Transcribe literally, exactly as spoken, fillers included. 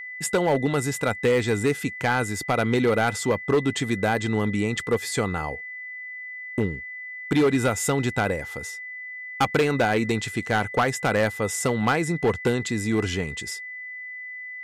estão algumas estratégias eficazes para melhorar sua produtividade no ambiente profissional. um. Priorização de tarefas. Aprenda a identificar quais tarefas são mais importantes e urgentes.